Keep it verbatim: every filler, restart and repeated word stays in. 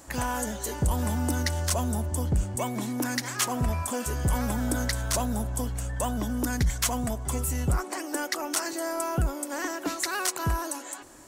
Kaya, bongongan, bongokol, bongongan, bongokol, bongongan, bongokol, bongongan, bongokol.